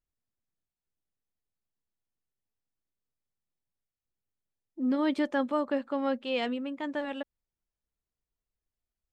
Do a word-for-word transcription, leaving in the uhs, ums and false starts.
No, yo tampoco, es como que a mí me encanta verlo